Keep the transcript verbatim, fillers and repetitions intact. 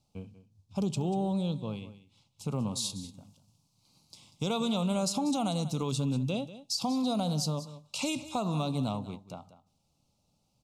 하루 종일 거의 틀어놓습니다. 여러분이 어느 날 성전 안에 들어오셨는데 성전 안에서 케이팝 음악이 나오고 있다.